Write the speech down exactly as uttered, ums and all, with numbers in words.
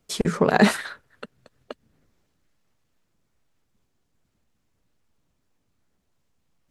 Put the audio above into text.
提出来。